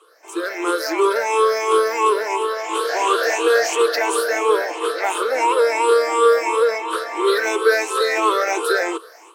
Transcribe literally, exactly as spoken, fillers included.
مظلوم دلشو کسته و محروم میره به زیارته